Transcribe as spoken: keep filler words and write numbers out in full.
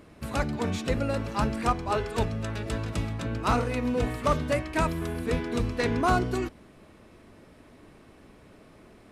Frack und Stiefelen an Kapp alt ob. Marimu flotte Kaffee tut dem Mantel.